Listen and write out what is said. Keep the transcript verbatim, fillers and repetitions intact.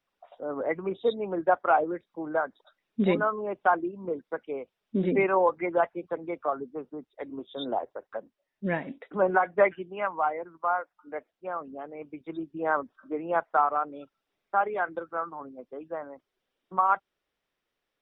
Admission ਨਹੀਂ ਮਿਲਦਾ private ਸਕੂਲਾਂ 'ਚ, ਉਹਨਾਂ ਨੂੰ ਇਹ ਤਾਲੀਮ ਮਿਲ ਸਕੇ, ਫਿਰ ਉਹ ਅੱਗੇ ਜਾ ਕੇ ਚੰਗੇ ਕਾਲਜਿਸ ਵਿੱਚ ਐਡਮਿਸ਼ਨ ਲੈ ਸਕਣ। ਮੈਨੂੰ ਲੱਗਦਾ ਜਿੰਨੀਆਂ ਵਾਇਰਸ ਬਾਹਰ ਲਟਕੀਆਂ ਹੋਈਆਂ ਨੇ, ਬਿਜਲੀ ਦੀਆਂ ਜਿਹੜੀਆਂ ਤਾਰਾਂ ਨੇ, ਸਾਰੀਆਂ ਅੰਡਰਗਰਾਊਂਡ ਹੋਣੀਆਂ ਚਾਹੀਦੀਆਂ ਨੇ। ਸਮਾਰਟ